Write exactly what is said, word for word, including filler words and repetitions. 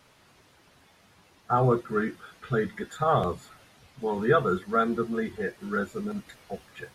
Our group played guitars while the others randomly hit resonant objects.